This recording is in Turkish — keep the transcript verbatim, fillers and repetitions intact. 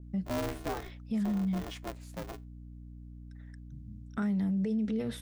Evet. Yani aynen beni biliyorsun.